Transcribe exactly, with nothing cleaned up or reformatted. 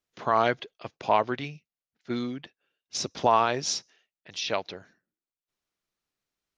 deprived of poverty, food, supplies, and shelter.